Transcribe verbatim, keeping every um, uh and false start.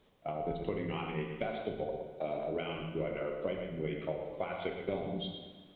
uh, that's putting on a festival uh, around what are frighteningly called classic films.